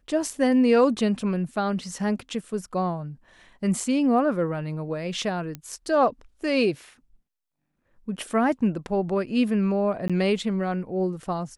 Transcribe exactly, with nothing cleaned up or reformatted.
Just then the old gentleman found his handkerchief was gone, and seeing Oliver running away, shouted, "Stop, thief!" which frightened the poor boy even more and made him run all the faster.